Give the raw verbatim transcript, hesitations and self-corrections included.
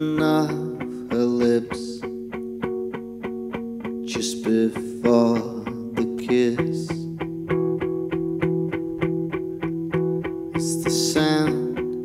of her lips just before the kiss. It's the sound